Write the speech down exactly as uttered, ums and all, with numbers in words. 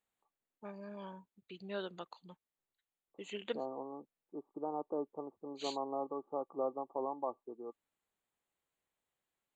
Ha, bilmiyordum bak onu. Üzüldüm. Yani onu eskiden hatta ilk tanıştığımız zamanlarda o şarkılardan falan bahsediyordu.